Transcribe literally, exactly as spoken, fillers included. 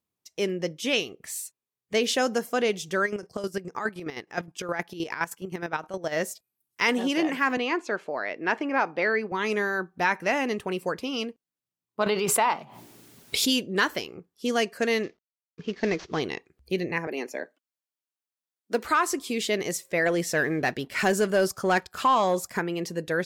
in the Jinx, they showed the footage during the closing argument of Jarecki asking him about the list, and he okay. didn't have an answer for it. Nothing about Barry Weiner back then in twenty fourteen. What did he say? He, nothing. He like couldn't, he couldn't explain it. He didn't have an answer. The prosecution is fairly certain that because of those collect calls coming into the